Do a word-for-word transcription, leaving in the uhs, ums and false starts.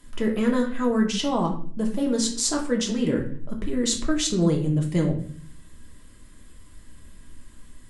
Doctor Anna Howard Shaw, the famous suffrage leader, appears personally in the film.